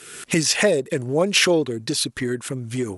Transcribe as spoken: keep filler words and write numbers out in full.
His head and one shoulder disappeared from view.